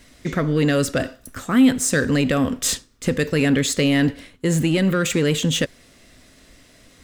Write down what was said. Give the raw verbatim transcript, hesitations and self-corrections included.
she probably knows, but clients certainly don't typically understand, is the inverse relationship